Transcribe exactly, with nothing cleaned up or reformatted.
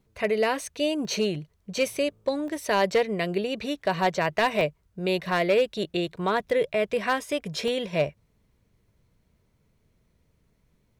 थडलास्केन झील, जिसे पुंग साजर नंगली भी कहा जाता है, मेघालय की एकमात्र ऐतिहासिक झील है।